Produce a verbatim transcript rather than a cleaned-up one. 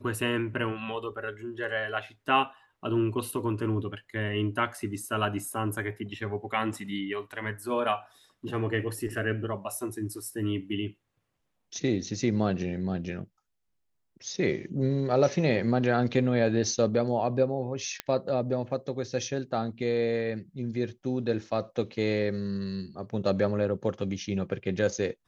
sempre un modo per raggiungere la città ad un costo contenuto, perché in taxi, vista la distanza che ti dicevo poc'anzi di oltre mezz'ora, diciamo che i costi sarebbero abbastanza insostenibili. Sì, sì, sì, immagino, immagino. Sì, mm, alla fine immagino anche noi adesso abbiamo, abbiamo sci- fa- abbiamo fatto questa scelta anche in virtù del fatto che mm, appunto abbiamo l'aeroporto vicino, perché già se